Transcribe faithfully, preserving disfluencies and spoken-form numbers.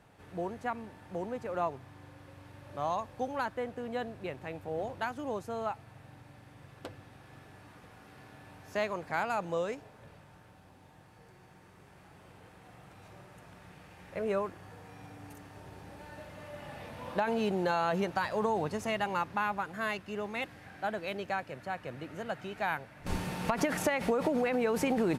bốn trăm bốn mươi triệu đồng. Đó, cũng là tên tư nhân, biển thành phố, đã rút hồ sơ ạ. Xe còn khá là mới. Em Hiếu đang nhìn uh, hiện tại ô đô của chiếc xe đang là ba vạn hai ki lô mét, đã được en i ca kiểm tra kiểm định rất là kỹ càng. Và chiếc xe cuối cùng em Hiếu xin gửi